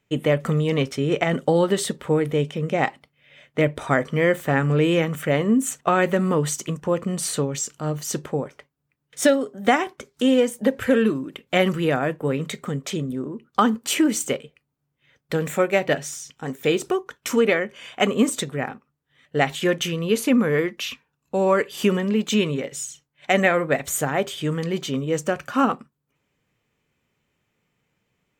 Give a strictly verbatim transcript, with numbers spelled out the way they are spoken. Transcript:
their community and all the support they can get. Their partner, family, and friends are the most important source of support. So that is the prelude, and we are going to continue on Tuesday. Don't forget us on Facebook, Twitter, and Instagram. Let Your Genius Emerge, or Humanly Genius, and our website, humanly genius dot com.